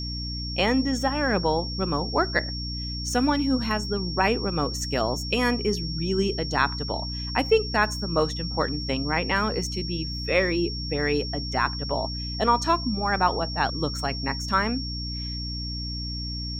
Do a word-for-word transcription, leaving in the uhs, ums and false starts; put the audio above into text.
and desirable remote worker. Someone who has the right remote skills and is really adaptable. I think that's the most important thing right now, is to be very, very adaptable. And I'll talk more about what that looks like next time.